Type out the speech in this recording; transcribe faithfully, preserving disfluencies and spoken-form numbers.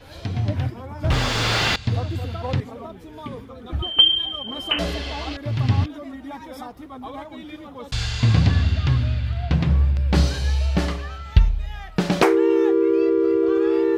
मैं समझ सकता हूँ मेरे तमाम जो मीडिया के साथी बंधु हैं उनकी भी कोशिश